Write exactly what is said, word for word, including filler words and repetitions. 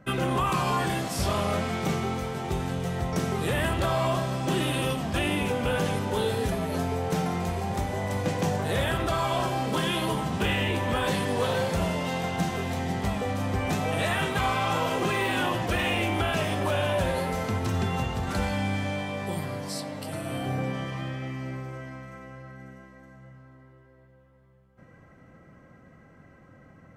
In the morning sun, and all will be made well, and all will be made well, and all will be made well once again.